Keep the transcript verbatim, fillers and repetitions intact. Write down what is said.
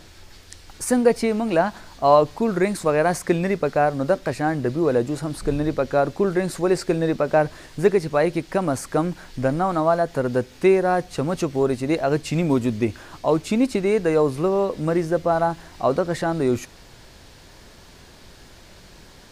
څنګه چې موږ له کول ډرینکس وغیره سکل نه دي پکار نو دغه شان ډبي والا جوس هم سکل نه دي پکار. کول ډرینکس ولې سکل نه دي پکار؟ ځکه چې پای کې کم از کم د نو نه والا تر د تیرہ چمچو پورې چې دی هغه چینی موجود دی او چینی چې دی د یو زړه مریض لپاره او دغه شان د یو